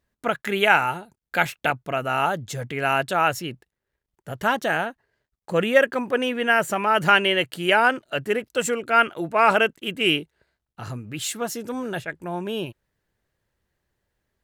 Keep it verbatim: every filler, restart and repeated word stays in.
प्रक्रिया कष्टप्रदा जटिला च आसीत्, तथा च कोरियर्कम्पनी विना समाधानेन कियान् अतिरिक्तशुल्कान् उपाहरत् इति अहं विश्वसितुं न शक्नोमि।